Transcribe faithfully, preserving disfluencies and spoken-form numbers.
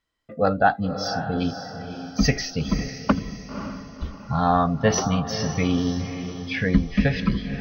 Well, that needs to be sixty. Um, this needs to be three fifty.